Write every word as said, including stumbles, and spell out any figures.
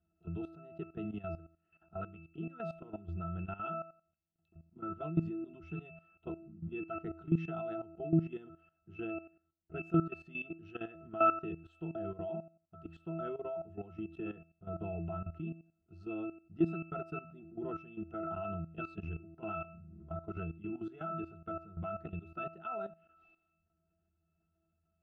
to dostanete peniaze. Ale byť investorom znamená, veľmi zjednodušene, to je také klišé, ale ja ho použijem, že predstavte si, že máte sto eur a tých sto eur vložíte do banky s desať percent úročením per annum. Jasne, že úplná akože ilúzia, desať percent v banke nedostanete, ale